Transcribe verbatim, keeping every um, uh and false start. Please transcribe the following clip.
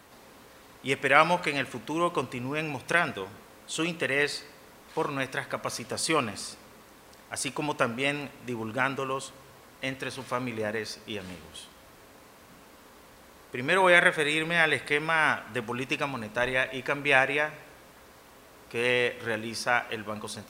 y esperamos que en el futuro continúen mostrando su interés por nuestras capacitaciones, así como también divulgándolos entre sus familiares y amigos. Primero voy a referirme al esquema de política monetaria y cambiaria que realiza el Banco Central.